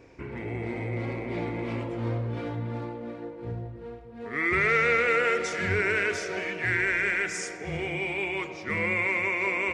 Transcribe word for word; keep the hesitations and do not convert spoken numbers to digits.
Lecz jeśli nie spodziewam